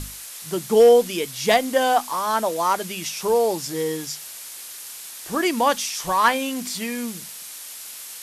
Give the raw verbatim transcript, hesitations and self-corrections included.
the goal, the agenda on a lot of these trolls is pretty much trying to